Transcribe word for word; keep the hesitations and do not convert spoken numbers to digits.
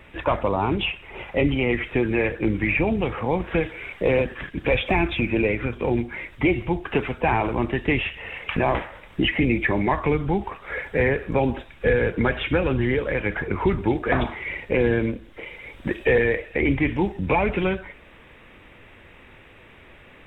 Catalaans. En die heeft een, een bijzonder grote uh, prestatie geleverd om dit boek te vertalen. Want het is, nou, misschien niet zo'n makkelijk boek. Uh, want, uh, maar het is wel een heel erg goed boek. En uh, uh, in dit boek buitelen